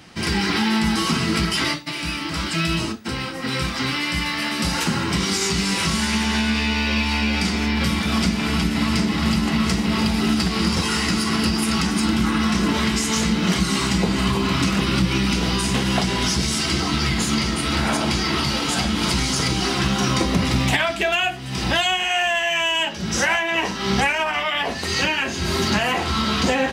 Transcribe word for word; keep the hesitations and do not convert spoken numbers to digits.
Calculus!